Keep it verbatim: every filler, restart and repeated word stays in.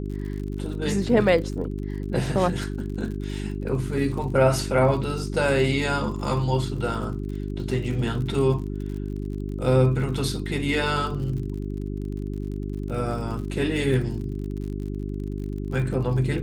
Tudo bem. Preciso de remédio também. Deixa eu falar. Eu fui comprar as fraldas, daí a, a moça da, do atendimento uh, perguntou se eu queria uh, aquele... Como é que é o nome? Aquele